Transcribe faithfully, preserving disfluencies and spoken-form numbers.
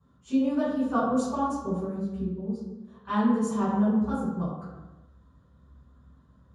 She knew that he felt responsible for his pupils, and this had an unpleasant look.